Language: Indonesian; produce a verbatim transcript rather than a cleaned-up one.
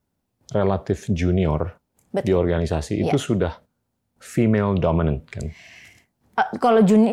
relatif junior Betul. di organisasi, itu ya. sudah female dominant kan? Uh, kalau juni,